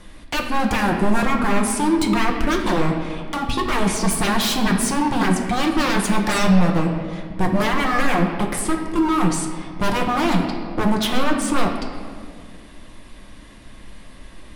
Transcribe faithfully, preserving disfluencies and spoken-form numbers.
It rolled out the little girl seemed to grow prettier, and people used to say she would soon be as beautiful as her godmother, but no one knew, except the nurse, that at night, when the child slept,